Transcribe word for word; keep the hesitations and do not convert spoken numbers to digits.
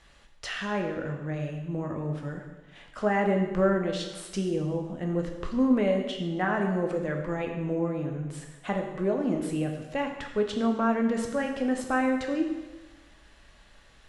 tire array, moreover, clad in burnished steel and with plumage nodding over their bright morions, had a brilliancy of effect which no modern display can aspire to equal.